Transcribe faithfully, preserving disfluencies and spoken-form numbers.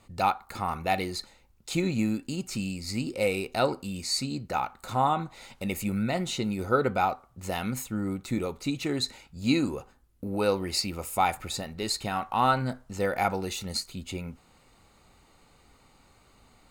dot com. That is Q U E T Z A L E C dot com. And if you mention you heard about them through Two Dope Teachers, you will receive a five percent discount on their abolitionist teaching.